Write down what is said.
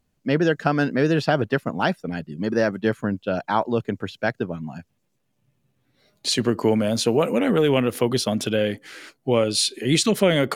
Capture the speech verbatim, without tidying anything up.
maybe they're coming, maybe they just have a different life than I do. Maybe they have a different uh, outlook and perspective on life. Super cool, man. So what, what I really wanted to focus on today was, are you still following a